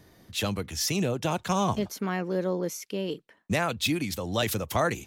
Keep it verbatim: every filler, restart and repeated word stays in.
Chumba Casino dot com. It's my little escape. Now Judy's the life of the party.